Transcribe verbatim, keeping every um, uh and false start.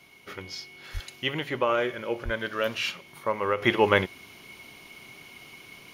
difference. Even if you buy an open-ended wrench from a reputable manufacturer,